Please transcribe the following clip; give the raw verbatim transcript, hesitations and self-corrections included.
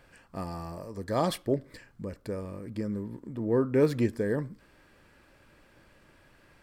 uh, the gospel. But uh, again, the, the word does get there.